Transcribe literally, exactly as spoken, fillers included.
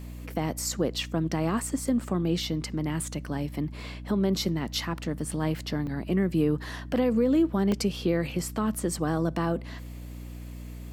that switch from diocesan formation to monastic life, and he'll mention that chapter of his life during our interview, but I really wanted to hear his thoughts as well about